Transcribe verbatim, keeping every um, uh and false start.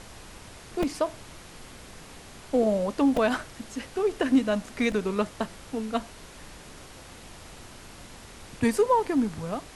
또 있어? 어, 어떤 거야? 대체 또 있다니 난 그게 더 놀랐다. 뭔가 뇌수막염이 뭐야?